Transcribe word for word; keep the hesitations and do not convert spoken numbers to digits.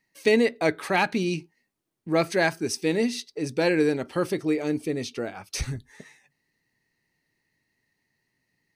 fin- a crappy rough draft that's finished is better than a perfectly unfinished draft.